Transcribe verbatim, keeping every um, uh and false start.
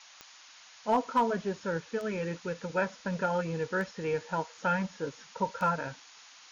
All colleges are affiliated with the West Bengal University of Health Sciences, Kolkata.